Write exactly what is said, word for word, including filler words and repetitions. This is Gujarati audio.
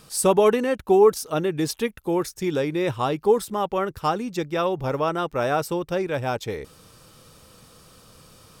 સબઓર્ડિનેટ કોર્ટ્સ અને ડિસ્ટ્રિક્ટ કોર્ટ્સથી લઈને હાઈકોર્ટ્સમાં પણ ખાલી જગ્યાઓ ભરવાના પ્રયાસો થઈ રહ્યા છે.